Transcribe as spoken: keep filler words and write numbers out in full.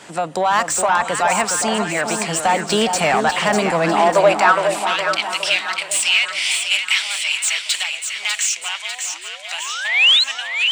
The black slack, as I have seen here, because that detail, that hemming going all the way down the front, if the camera can see it, it elevates it to that next level. But holy manoli.